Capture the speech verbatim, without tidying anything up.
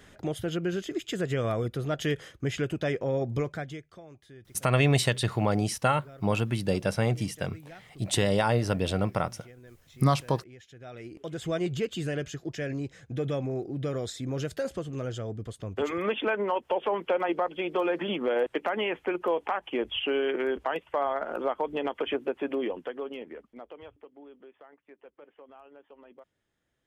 mocne, żeby rzeczywiście zadziałały. To znaczy, myślę tutaj o blokadzie kont. Zastanowimy się, czy humanista może być data scientistem i czy A I zabierze nam pracę. Nasz pod... Jeszcze dalej. Odesłanie dzieci z najlepszych uczelni do domu, do Rosji. Może w ten sposób należałoby postąpić? Myślę, no to są te najbardziej dolegliwe. Pytanie jest tylko takie, czy państwa zachodnie na to się zdecydują. Tego nie wiem. Natomiast to byłyby sankcje te personalne, są najbardziej...